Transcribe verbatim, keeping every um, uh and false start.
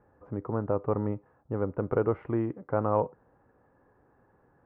tými komentátormi, neviem, ten predošlý kanál